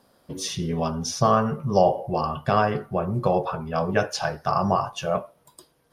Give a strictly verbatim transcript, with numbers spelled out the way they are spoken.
去慈雲山樂華街搵個朋友一齊打麻雀